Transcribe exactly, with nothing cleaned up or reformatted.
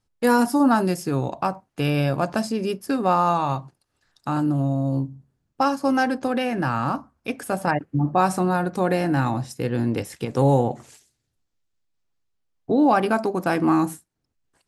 いやー、そうなんですよ。あって、私実は、あの、パーソナルトレーナー、エクササイズのパーソナルトレーナーをしてるんですけど、おー、ありがとうございます。